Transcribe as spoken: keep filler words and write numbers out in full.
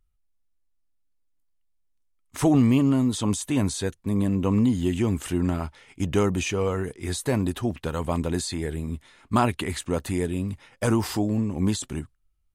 Fornminnen som stensättningen De nio jungfrurna i Derbyshire är ständigt hotade av vandalisering, markexploatering, erosion och missbruk.